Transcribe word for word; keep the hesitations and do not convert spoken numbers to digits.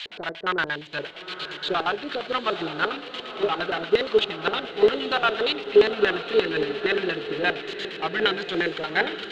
கரெக்டான answer. So அதுக்கப்புறம் பார்த்தீங்கன்னா அது அதே கொஸ்டின் தான், பொருந்தாதை தேர்ந்தெடுத்து தேர்ந்தெடுத்துக அப்படின்னு வந்து சொல்லியிருக்காங்க.